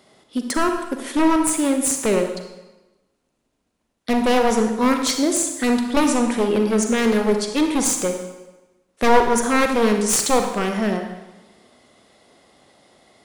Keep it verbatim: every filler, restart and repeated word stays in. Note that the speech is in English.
He talked with fluency and spirit, and there was an archness and pleasantry in his manner which interested, though it was hardly understood by her.